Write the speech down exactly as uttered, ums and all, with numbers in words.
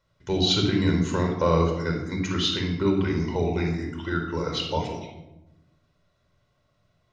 People sitting in front of an interesting building holding a clear glass bottle.